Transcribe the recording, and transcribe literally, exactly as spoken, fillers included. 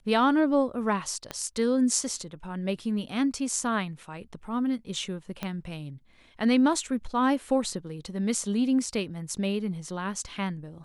The Honourable Erastus still insisted upon making the anti-sign fight the prominent issue of the campaign, and they must reply forcibly to the misleading statements made in his last handbill.